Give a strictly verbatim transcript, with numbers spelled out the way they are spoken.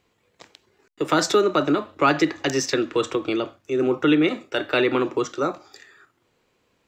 First வந்து பார்த்தீங்கன்னா project assistant post ஓகேங்களா. இது முற்றிலுமே தற்காலிகமான போஸ்ட்டு தான்.